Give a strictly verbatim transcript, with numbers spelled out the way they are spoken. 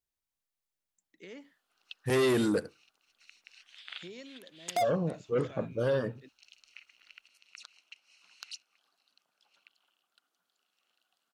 ايه؟ هيل. هيل ماشي، اه، لا سؤال سؤال. حباك.